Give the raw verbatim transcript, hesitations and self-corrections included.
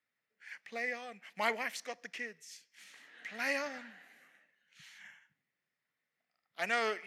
Play on. My wife's got the kids. Play on. I know